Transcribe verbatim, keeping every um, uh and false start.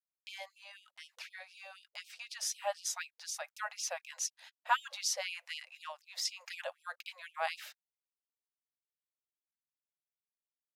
in you and through you. If you just had just like just like thirty seconds, how would you say that you know you've seen God at work in your life?